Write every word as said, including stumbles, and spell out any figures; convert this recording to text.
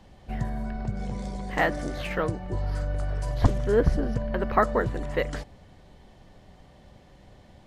had some struggles. So this is, the parkour's been fixed.